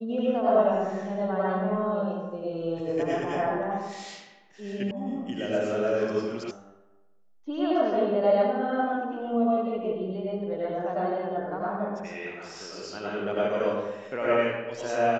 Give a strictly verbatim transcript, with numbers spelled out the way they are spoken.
Y estaba la silla del baño, este, las tablas. Y Y la sala de dos plumas. sí, o sea, literal nada más tiene un mueble que divide entre la sala y la cama. Sí, no, eso es una locura, pero, pero a ver, o sea,